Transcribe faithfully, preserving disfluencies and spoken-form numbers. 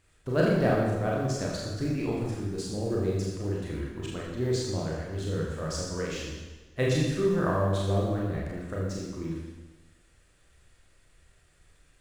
The letting down of the rattling steps completely overthrew the small remains of fortitude which my dearest mother had reserved for our separation, and she threw her arms round my neck in a frenzy of grief.